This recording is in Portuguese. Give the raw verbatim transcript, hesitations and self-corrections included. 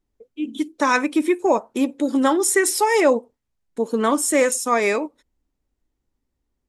E que tava e que ficou. E por não ser só eu, por não ser só eu,